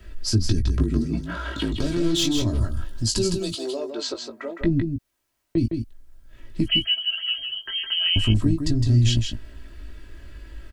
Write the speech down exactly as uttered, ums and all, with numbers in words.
subject brutally. You're better as you are. Instead of making love to some drunken beat, from great temptation.